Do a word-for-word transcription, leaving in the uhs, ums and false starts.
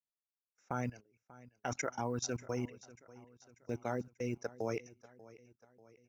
Finally, after hours of waiting, the guard bade the boy enter.